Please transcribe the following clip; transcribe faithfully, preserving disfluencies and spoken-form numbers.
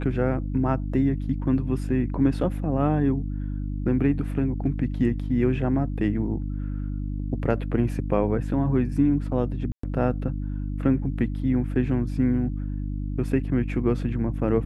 que eu já matei aqui quando você começou a falar. Eu lembrei do frango com piqui aqui. Eu já matei o, o prato principal. Vai ser um arrozinho, salada de batata, frango com piqui, um feijãozinho. Eu sei que meu tio gosta de uma farofa